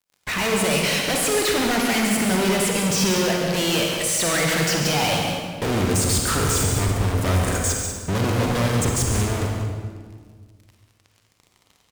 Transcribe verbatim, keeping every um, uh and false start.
Kaise, let's see which one of our friends is going to lead us into the story for today. Hey, this is Chris from Popcorn Podcast. One of our minds explain